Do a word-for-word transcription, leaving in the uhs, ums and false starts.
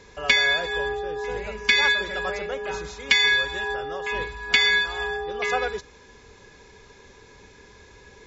La, ecco, sì, sì, sì, sì, caspita, ma c'è ben che si situa, hai detto, no? Sì. No, no. Io non sapevo